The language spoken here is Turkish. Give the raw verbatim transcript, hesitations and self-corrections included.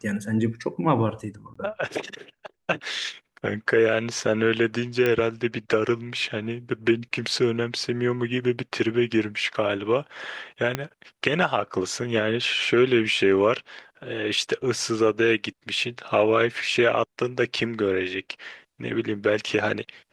Yani sence bu çok mu abartıydı burada? Kanka yani sen öyle deyince herhalde bir darılmış, hani be- beni kimse önemsemiyor mu gibi bir tribe girmiş galiba. Yani gene haklısın, yani şöyle bir şey var. Ee, işte ıssız adaya gitmişsin, havai fişeğe attığında kim görecek? Ne bileyim, belki hani